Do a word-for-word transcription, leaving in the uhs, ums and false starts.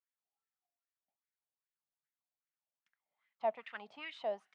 Chapter twenty-two shows